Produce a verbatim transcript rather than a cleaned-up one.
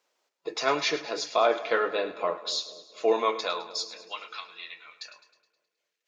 The township has five caravan parks, four motels, and one accommodating hotel.